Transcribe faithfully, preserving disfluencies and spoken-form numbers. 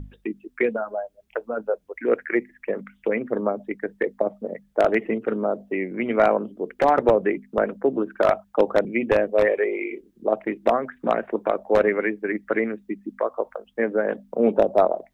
investīciju piedāvājumiem, tad vajadzētu būt ļoti kritiskiem par to informāciju, kas tiek pasniegta. Tā visa informācija, viņa vēlams būtu pārbaudīt, vai nu publiskā kaut kādā vidē, vai arī Latvijas bankas mājaslapā, ko arī var izdarīt par investīciju pakalpojumu sniedzējiem un tā tālāk.